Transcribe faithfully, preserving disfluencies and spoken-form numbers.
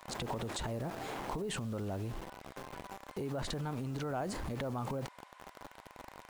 কত ছায়রা, খুবই সুন্দর লাগে। এই বাসটার নাম ইন্দ্ররাজ, এটা বাঁকুড়া